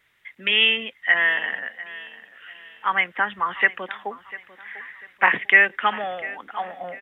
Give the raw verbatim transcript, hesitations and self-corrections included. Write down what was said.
Mais euh, en même temps, je m'en fais pas trop. Parce que comme on, on,